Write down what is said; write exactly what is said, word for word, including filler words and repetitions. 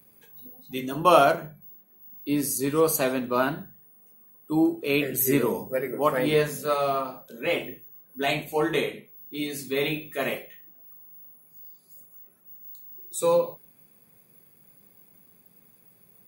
The number is zero seven one two eight zero. Very good. What Fine. he has uh, read blindfolded is very correct. So